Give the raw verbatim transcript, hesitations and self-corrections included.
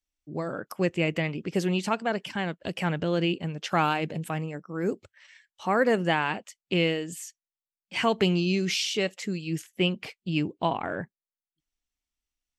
work with the identity, because when you talk about account- accountability and the tribe and finding your group, part of that is helping you shift who you think you are.